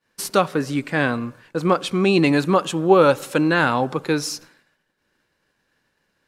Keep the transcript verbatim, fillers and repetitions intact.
stuff as you can, as much meaning, as much worth for now, because